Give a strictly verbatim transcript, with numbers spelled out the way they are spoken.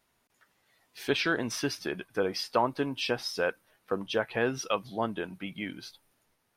Fisher insisted that a Staunton chess set from Jacques of London be used.